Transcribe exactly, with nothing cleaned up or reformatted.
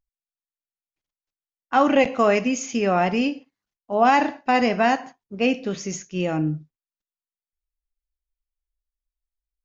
Aurreko edizioari ohar pare bat gehitu zizkion.